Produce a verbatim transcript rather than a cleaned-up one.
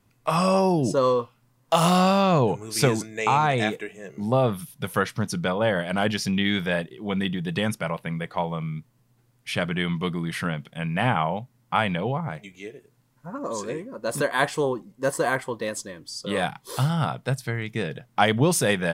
Oh. So. Oh. The movie so is named I after him. Love The Fresh Prince of Bel-Air, and I just knew that when they do the dance battle thing, they call him Shabadoom Boogaloo Shrimp, and now I know why. You get it. Oh, See? There you go. That's their actual. That's their actual dance names. So. Yeah. Ah, that's very good. I will say that